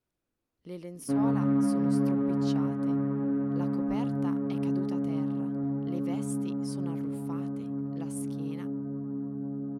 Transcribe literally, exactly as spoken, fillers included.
Le lenzuola sono stropicciate, la coperta è caduta a terra, le vesti sono arruffate, la schiena